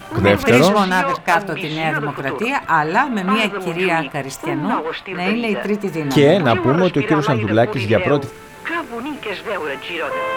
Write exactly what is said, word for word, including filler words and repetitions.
Χωρίς μονάδες κάτω τη Νέα Δημοκρατία, αλλά με μια κυρία Καριστιανού να είναι η τρίτη δύναμη. Και να πούμε ότι ο κύριος Ανδρουλάκης για πρώτη